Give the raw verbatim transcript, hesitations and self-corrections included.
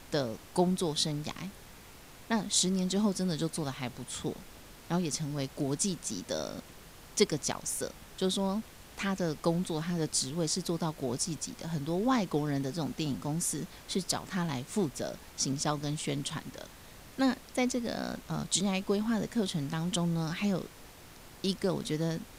的工作生涯。那十年之后真的就做得还不错，然后也成为国际级的这个角色，就是说他的工作他的职位是做到国际级的，很多外国人的这种电影公司是找他来负责行销跟宣传的。那在这个呃职涯规划的课程当中呢，还有一个我觉得